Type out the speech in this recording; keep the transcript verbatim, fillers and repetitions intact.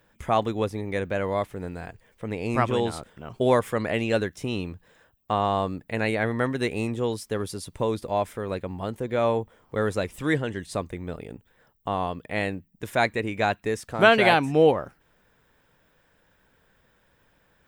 probably wasn't going to get a better offer than that from the Angels not, no. or from any other team. Um, and I, I remember the Angels, there was a supposed offer like a month ago where it was like three hundred something million. Um, and the fact that he got this contract. But he got more.